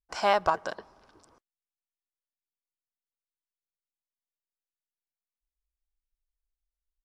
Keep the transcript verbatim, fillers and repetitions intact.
pair button.